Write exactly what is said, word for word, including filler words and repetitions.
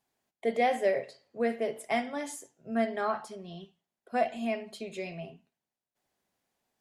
The desert, with its endless monotony, put him to dreaming.